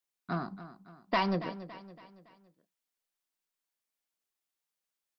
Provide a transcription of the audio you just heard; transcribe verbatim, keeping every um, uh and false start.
嗯，三个字。